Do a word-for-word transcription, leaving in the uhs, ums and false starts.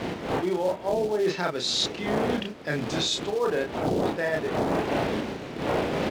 we will always have a skewed and distorted understanding.